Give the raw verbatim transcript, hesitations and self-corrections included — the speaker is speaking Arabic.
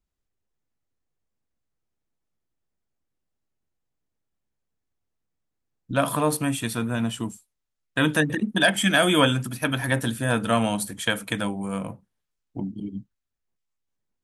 لا خلاص ماشي، صدقني اشوف. طب انت انت ليك في الاكشن قوي، ولا انت بتحب الحاجات اللي فيها دراما واستكشاف كده و... و...